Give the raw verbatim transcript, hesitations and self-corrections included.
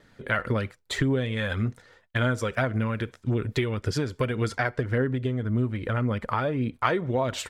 at like two a.m. and I was like, I have no idea what, what this is, but it was at the very beginning of the movie, and I'm like, I I watched